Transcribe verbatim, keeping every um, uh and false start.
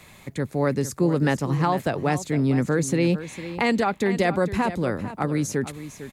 for the School of Mental Health at Western University, and Doctor Deborah Pepler, a research